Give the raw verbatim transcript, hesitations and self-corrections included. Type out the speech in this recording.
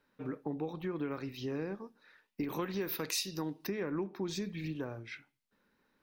En bordure de la rivière et relief accidenté à l'opposé du village.